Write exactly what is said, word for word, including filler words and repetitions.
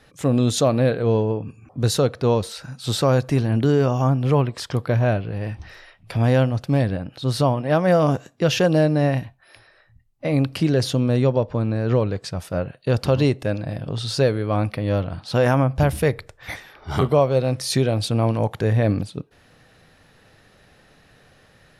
från U S A ner och besökte oss, så sa jag till henne, du, jag har en Rolex-klocka här, kan man göra något med den? Så sa hon, ja men jag, jag känner en, en kille som jobbar på en Rolex-affär. Jag tar dit den och så ser vi vad han kan göra. Så ja men perfekt. Så gav jag den till syrran, så när hon åkte hem så